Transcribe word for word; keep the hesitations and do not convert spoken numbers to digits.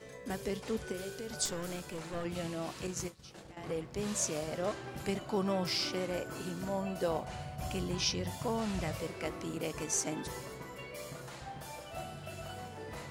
ma per tutte le persone che vogliono esercitare il pensiero, per conoscere il mondo che le circonda, per capire che senso